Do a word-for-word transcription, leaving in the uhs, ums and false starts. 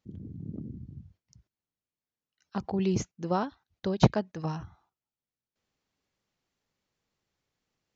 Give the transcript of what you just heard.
окулист два точка два